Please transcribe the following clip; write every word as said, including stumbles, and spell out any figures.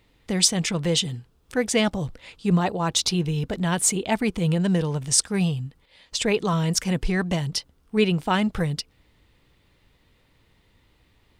Their central vision. For example, you might watch T V but not see everything in the middle of the screen. Straight lines can appear bent. Reading fine print